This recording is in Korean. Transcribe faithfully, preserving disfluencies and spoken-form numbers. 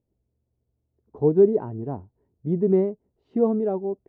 거절이 아니라 믿음의 시험이라고